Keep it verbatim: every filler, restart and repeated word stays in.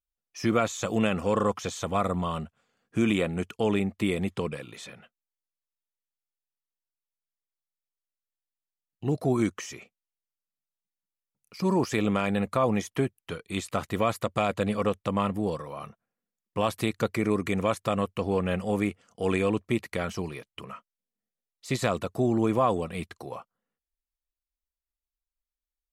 Syvässä unen horroksessa varmaan hyljännyt olin tieni todellisen. Luku yksi. Surusilmäinen kaunis tyttö istahti vastapäätäni odottamaan vuoroaan. Plastiikkakirurgin vastaanottohuoneen ovi oli ollut pitkään suljettuna. Sisältä kuului vauvan itkua.